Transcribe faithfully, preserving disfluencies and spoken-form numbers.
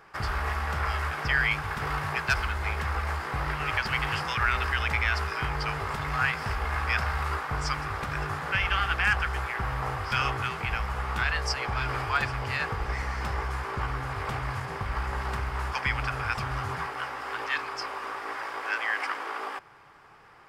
Um, in theory, indefinitely, because we can just float around if you're like a gas balloon, so nice. Yeah, something like that. But you don't have a bathroom in here. No, no, you don't. I didn't say by my wife and kid. Hope you went to the bathroom. I didn't. Then you're in trouble.